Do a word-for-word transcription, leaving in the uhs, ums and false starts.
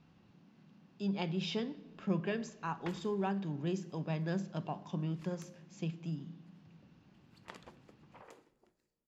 In addition, programs are also run to raise awareness about commuters' safety.